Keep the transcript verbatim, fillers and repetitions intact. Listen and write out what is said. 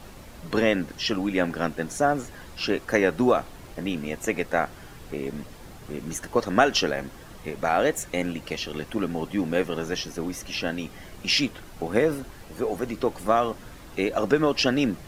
ברנד של וויליאם גרנט אנד סאנס, שכידוע אני מייצג את המזקקות המלט שלהם בארץ. אין לי קשר לטולמורדיו מעבר לזה שזה וויסקי שאני אישית אוהב ועובד איתו כבר הרבה מאוד שנים